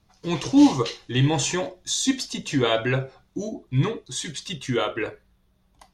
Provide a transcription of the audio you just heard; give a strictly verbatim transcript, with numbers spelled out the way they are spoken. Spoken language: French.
On trouve les mentions substituables ou non substituables.